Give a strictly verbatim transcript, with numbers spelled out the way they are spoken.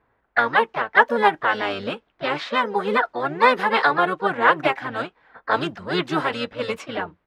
আমার টাকা তোলার পালা এলে ক্যাশিয়ার মহিলা অন্যায়ভাবে আমার উপর রাগ দেখানোয় আমি ধৈর্য হারিয়ে ফেলেছিলাম।